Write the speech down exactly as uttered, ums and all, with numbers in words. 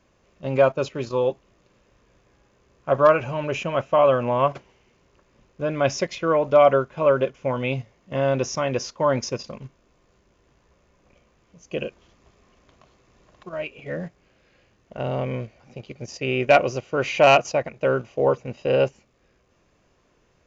and got this result. I brought it home to show my father-in-law. Then my six-year-old daughter colored it for me and assigned a scoring system. Let's get it right here. Um, I think you can see that was the first shot, second, third, fourth, and fifth.